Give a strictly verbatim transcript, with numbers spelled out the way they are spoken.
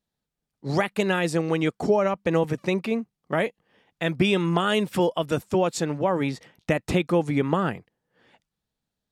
recognizing when you're caught up in overthinking, right? And being mindful of the thoughts and worries that take over your mind.